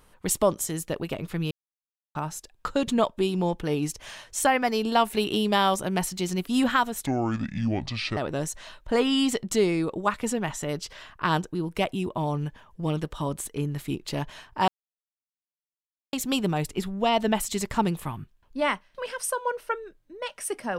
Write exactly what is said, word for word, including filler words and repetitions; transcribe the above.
responses that we're getting from you. Could not be more pleased. So many lovely emails and messages, and if you have a story that you want to share with us, please do whack us a message and we will get you on one of the pods in the future. Um, what makes me the most is where the messages are coming from. Yeah, we have someone from Mexico